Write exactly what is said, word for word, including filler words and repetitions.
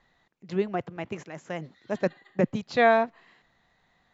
during mathematics lesson because the the teacher